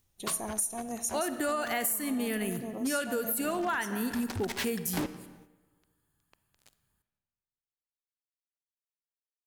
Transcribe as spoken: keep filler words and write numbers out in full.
Odò Ẹ̀sìnmìrìn ni odò tí ó wà ní ipò kejì.